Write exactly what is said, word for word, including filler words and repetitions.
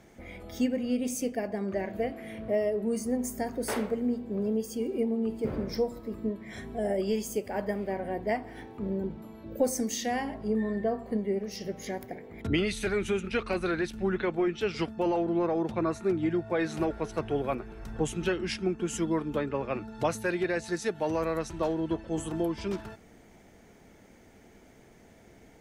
Кейбір ересек адамдарды өзінің статусын білмейтін немесе иммунитетін жоқ дейтін ересек адамдарға да қосымша иммундау күндері жүріп жатыр. Министрдің сөзінше, қазір республика бойынша жұқпалы аурулар ауруханасының елу пайызы науқасқа толғаны. Қосымша үш мың төсек орын дайындалған. Бас дәрігер әсіресе балалар арасында ауруды қоздырмау үшін